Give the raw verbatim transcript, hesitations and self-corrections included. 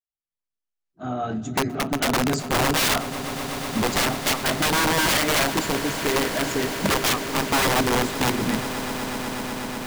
अ, जो कि अपना बिज़नेस खोलना बचा आपके ऑफिस ऑफिस के ऐसे